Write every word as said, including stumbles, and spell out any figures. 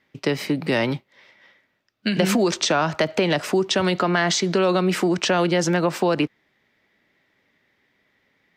függöny. Uh-huh. De furcsa, tehát tényleg furcsa, mondjuk a másik dolog, ami furcsa, ugye ez meg a fordít.